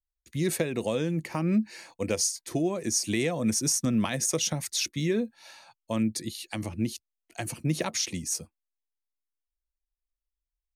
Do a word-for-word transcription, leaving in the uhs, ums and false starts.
Spielfeld rollen kann und das Tor ist leer und es ist ein Meisterschaftsspiel und ich einfach nicht, einfach nicht abschließe.